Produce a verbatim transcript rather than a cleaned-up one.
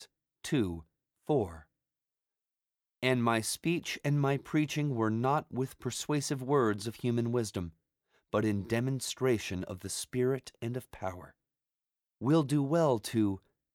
two, four. And my speech and my preaching were not with persuasive words of human wisdom, but in demonstration of the Spirit and of power. We'll do well to